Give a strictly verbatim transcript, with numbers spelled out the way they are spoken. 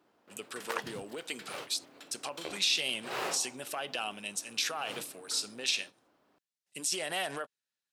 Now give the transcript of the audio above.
of the proverbial whipping post to publicly shame, signify dominance, and try to force submission. In C N N,